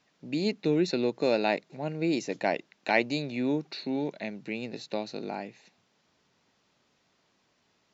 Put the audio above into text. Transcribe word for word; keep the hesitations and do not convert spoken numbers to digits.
Be it tourist or local alike, One Way is a guide, guiding you through and bringing the stores alive.